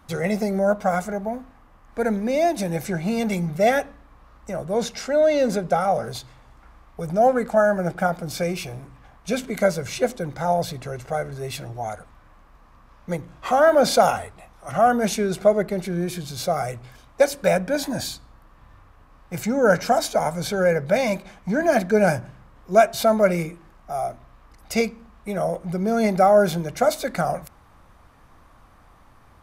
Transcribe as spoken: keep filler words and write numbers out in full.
Is there anything more profitable? But imagine if you're handing that, you know, those trillions of dollars with no requirement of compensation just because of shift in policy towards privatization of water. I mean, harm aside, harm issues, public interest issues aside, that's bad business. If you were a trust officer at a bank, you're not going to let somebody uh, take, you know, the million dollars in the trust account